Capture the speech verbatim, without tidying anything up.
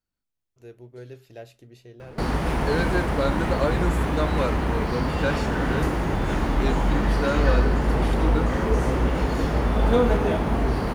de bu böyle flash gibi şeyler var. Evet evet, bende de aynısından var. Orada flash gibi F P S'ler var. Tuşlu da.